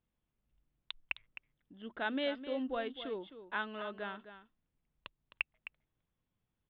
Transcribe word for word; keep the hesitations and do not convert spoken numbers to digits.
Dukame Stonebwoy tso aŋlɔgã.